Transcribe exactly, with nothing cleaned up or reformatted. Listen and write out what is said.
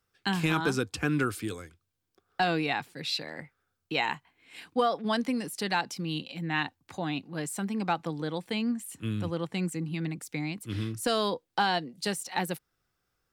Uh-huh. Camp is a tender feeling. Oh, yeah, for sure. Yeah. Well, one thing that stood out to me in that point was something about the little things, mm. the little things in human experience. Mm-hmm. So um, just as a